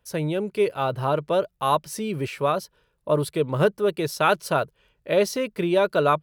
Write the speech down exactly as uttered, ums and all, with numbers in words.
संयम के आधार पर आपसी विश्वास और उसके महत्व के साथ साथ ऐसे क्रियाकलाप